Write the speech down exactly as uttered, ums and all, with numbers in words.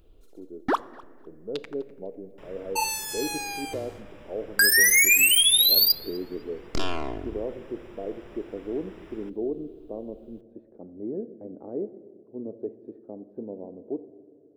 Gute. Im Messlet Martin Freiheit, welche Zutaten brauchen wir denn für die Französische? Wir brauchen für zwei bis vier Personen für den Boden zweihundertfünfzig Gramm Mehl, ein Ei, hundertsechzig Gramm zimmerwarme Butter,